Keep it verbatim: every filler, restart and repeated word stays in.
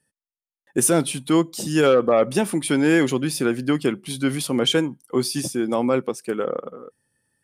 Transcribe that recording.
Et c'est un tuto qui, heu, bah, a bien fonctionné. Aujourd'hui, c'est la vidéo qui a le plus de vues sur ma chaîne. Aussi, c'est normal parce qu'elle, heu